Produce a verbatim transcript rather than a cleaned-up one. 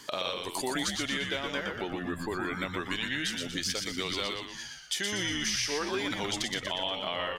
uh, recording studio down there where we recorded a number of interviews, and we'll be sending those out to you shortly and hosting it on our